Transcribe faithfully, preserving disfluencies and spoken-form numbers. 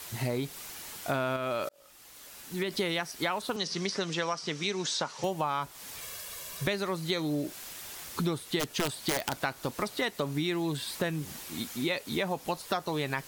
Hej. Uh, viete, ja, ja osobne si myslím, že vlastne vírus sa chová bez rozdielu, kto ste, čo ste a takto. Proste je to vírus, ten, je, jeho podstatou je na,